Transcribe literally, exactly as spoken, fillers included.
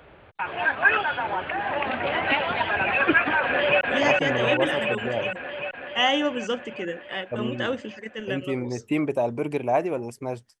لا كده عشان توابل وسط في اندومي. دماغي. ايوه بالظبط كده. آه، طب بموت قوي في الحاجات اللي انت من ملغوصه. التيم بتاع البرجر العادي ولا سماشد؟